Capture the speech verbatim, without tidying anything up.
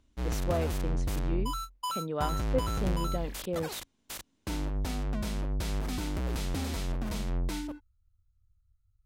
this way of things for you? Can you ask it, seeing you don't care if